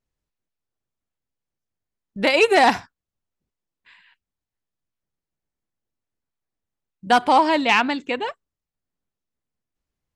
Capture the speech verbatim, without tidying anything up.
ده ايه ده؟ ده طه اللي عمل كده؟